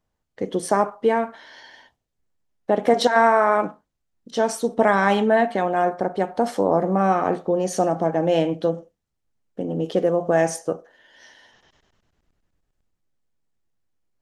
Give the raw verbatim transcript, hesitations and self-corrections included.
che tu sappia, perché già, già su Prime, che è un'altra piattaforma, alcuni sono a pagamento, quindi mi chiedevo questo.